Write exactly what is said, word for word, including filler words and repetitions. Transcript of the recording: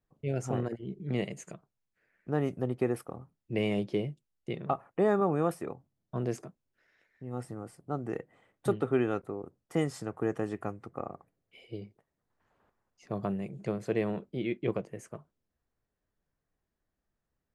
映画そんなはい。に見ないですか？何、何系ですか？恋愛系っていうのは。あ、恋愛も見ますよ。本当ですか？見ます見ます。なんで、ちょうん。っと古いだと、天使のくれた時間とか、ええ、わかんない。でもそれもい良かったですか？